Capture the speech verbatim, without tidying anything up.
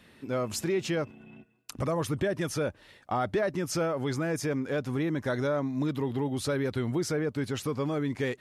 э, встреча. Потому что пятница, а пятница, вы знаете, это время, когда мы друг другу советуем. Вы советуете что-то новенькое,